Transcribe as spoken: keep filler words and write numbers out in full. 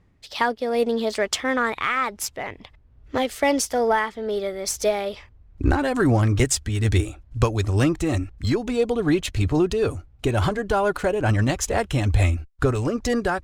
calculating his return on ad spend. My friends still laugh at me to this day. Not everyone gets B two B, but with LinkedIn, you'll be able to reach people who do. Get a one hundred dollars credit on your next ad campaign. Go to linkedin dot